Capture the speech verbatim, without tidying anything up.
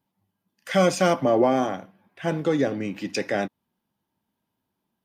ข้าทราบมาว่าท่านก็ยังมีกิจการ